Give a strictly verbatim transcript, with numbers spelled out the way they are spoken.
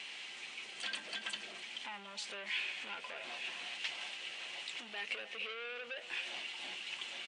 Almost there. Not quite. Back it up here a little bit.